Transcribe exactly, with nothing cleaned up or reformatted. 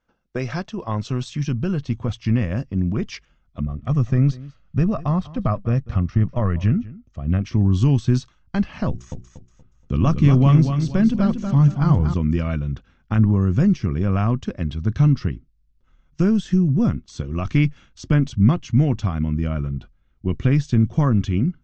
They had to answer a suitability questionnaire in which, among other things, they were asked about their country of origin, financial resources, and health. The luckier ones spent about five hours on the island and were eventually allowed to enter the country. Those who weren't so lucky spent much more time on the island, were placed in quarantine,